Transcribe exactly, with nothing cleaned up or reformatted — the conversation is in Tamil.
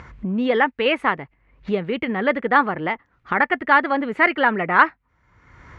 நீ எல்லாம் பேசாத. என் வீட்டு நல்லதுக்கு தான் வரல, அடக்கத்துக்காவது வந்து விசாரிக்கலாம்லடா.